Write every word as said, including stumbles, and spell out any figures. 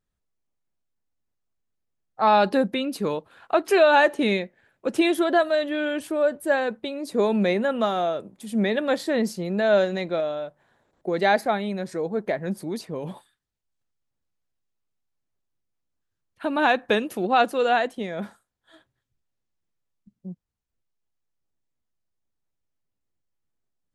啊，对，冰球啊，这个还挺，我听说他们就是说，在冰球没那么就是没那么盛行的那个国家上映的时候，会改成足球，他们还本土化做的还挺，